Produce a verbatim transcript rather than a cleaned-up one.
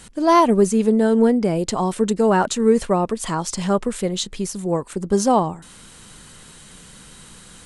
The latter was even known one day to offer to go out to Ruth Roberts' house to help her finish a piece of work for the bazaar.